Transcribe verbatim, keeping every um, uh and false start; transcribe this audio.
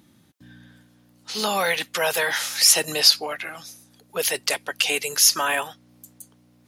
"Lord, brother," said Miss Wardle, with a deprecating smile.